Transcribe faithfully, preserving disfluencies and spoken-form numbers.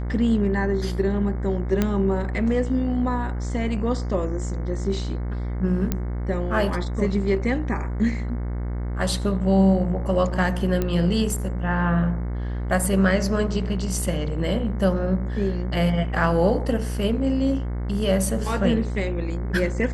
crime, nada de drama, tão drama. É mesmo uma série gostosa, assim, de assistir. Hum. Então, Ai, acho que você devia tentar. Acho que eu vou, vou colocar aqui na minha lista para para ser mais uma dica de série, né? Então, Sim. é, a outra Family e essa Modern Friends. Family. E essa é